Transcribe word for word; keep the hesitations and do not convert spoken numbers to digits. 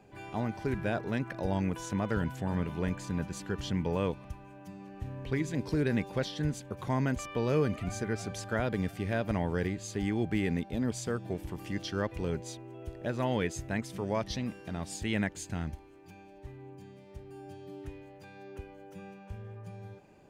I'll include that link along with some other informative links in the description below. Please include any questions or comments below and consider subscribing if you haven't already, so you will be in the inner circle for future uploads. As always, thanks for watching, and I'll see you next time.